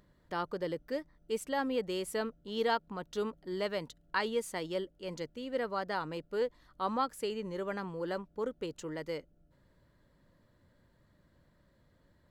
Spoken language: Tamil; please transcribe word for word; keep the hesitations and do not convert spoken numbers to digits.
தாக்குதலுக்கு இஸ்லாமிய தேசம், ஈராக் மற்றும் லெவன்ட் (ஐ.எஸ்.ஐ.எல்) என்ற தீவிரவாத அமைப்பு அமாக் செய்தி நிறுவனம் மூலம் பொறுப்பேற்றுள்ளது.